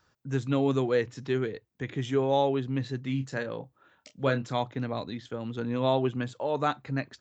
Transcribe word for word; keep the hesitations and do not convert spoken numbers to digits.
there's no other way to do it, because you'll always miss a detail when talking about these films, and you'll always miss, oh, that connects